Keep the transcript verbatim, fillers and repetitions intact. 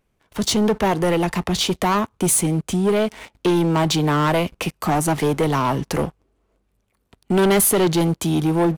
facendo perdere la capacità di sentire e immaginare che cosa vede l'altro. Non essere gentili vuol